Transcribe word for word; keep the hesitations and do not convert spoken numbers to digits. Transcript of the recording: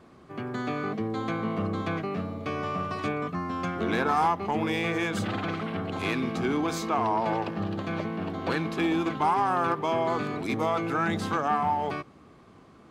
We led our ponies into a stall, went to the bar, boys, we bought drinks for all.